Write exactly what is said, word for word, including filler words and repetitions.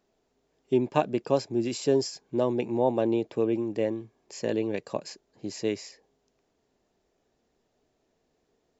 in part because musicians now make more money touring than selling records he says